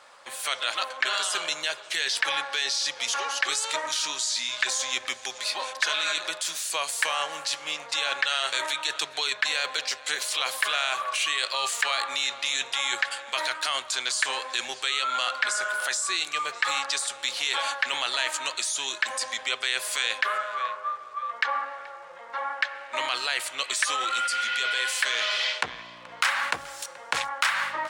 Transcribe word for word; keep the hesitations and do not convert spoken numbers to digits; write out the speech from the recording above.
Fada, me pese me nya cash, pele ben shibi. Whiskey we show see, yes we be bobby. Charlie you be too far far, unji me India na. Every ghetto boy be I bet you pray fly fly. Share off white need deal deal. Back account and it's all a mobile ma. Me sacrifice saying you me pay just to be here. No my life not a soul into be be a fair. No my life not a soul into be be a fair.